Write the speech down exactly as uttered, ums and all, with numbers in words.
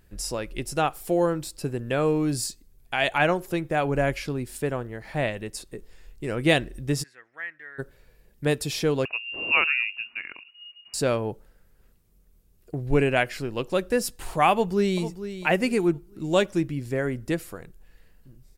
It's like, it's not formed to the nose. I, I don't think that would actually fit on your head. It's, it, you know, again, this is a render meant to show like, so would it actually look like this? Probably, Probably I think it would likely be very different.